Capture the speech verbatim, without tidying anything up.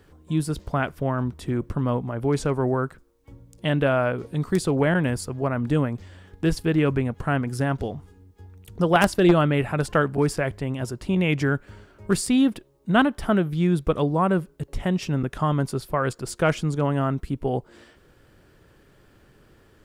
use this platform to promote my voiceover work and uh, increase awareness of what I'm doing. This video being a prime example. The last video I made, how to start voice acting as a teenager, received not a ton of views, but a lot of attention in the comments as far as discussions going on, people